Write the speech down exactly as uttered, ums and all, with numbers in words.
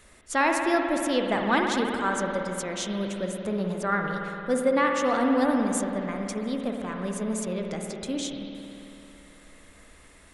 Sarsfield perceived that one chief cause of the desertion, which was thinning his army, was the natural unwillingness of the men to leave their families in a state of destitution.